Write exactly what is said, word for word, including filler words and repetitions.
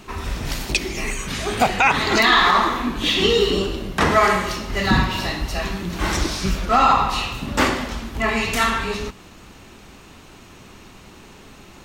Now, he runs the life centre, but, no, he's not, he's